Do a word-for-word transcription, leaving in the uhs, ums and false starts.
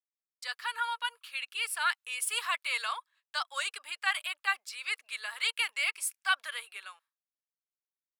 जखन हम अपन खिड़कीसँ एसी हटेलहुँ तऽ ओहिक भीतर एकटा जीवित गिलहरीकेँ देखि स्तब्ध रहि गेलहुँ।